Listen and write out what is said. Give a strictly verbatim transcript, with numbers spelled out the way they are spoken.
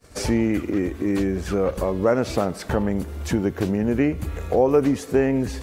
See is a, a renaissance coming to the community. All of these things